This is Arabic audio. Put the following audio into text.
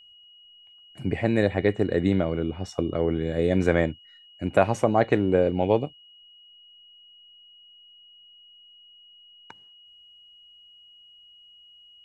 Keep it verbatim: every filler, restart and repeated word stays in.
بيحن للحاجات القديمة او للي حصل او لايام زمان. انت حصل معاك ال- الموضوع ده؟